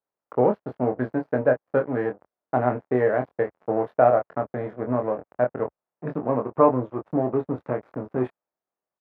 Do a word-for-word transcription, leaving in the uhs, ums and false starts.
course for small business, and that's certainly an unfair aspect for startup companies with not a lot of capital. Isn't one of the problems with small business tax concessions